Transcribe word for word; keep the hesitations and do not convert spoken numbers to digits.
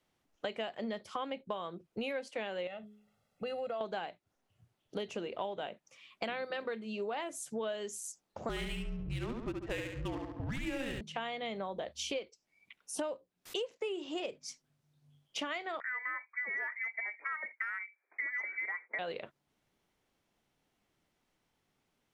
like a, an atomic bomb near Australia, we would all die. Literally all die. And I remember the U S was planning, you know, to attack North Korea and China and all that shit. So if they hit China or Australia,